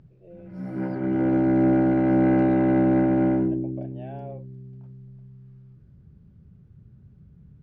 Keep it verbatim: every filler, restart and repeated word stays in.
acompañado.